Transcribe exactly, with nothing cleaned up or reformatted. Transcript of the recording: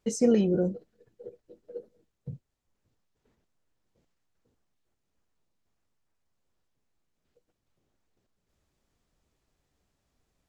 esse livro.